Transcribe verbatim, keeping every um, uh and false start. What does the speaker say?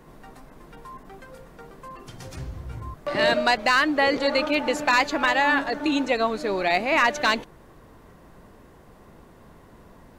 मतदान दल जो देखिए डिस्पैच हमारा तीन जगहों से हो रहा है। आज कांकेर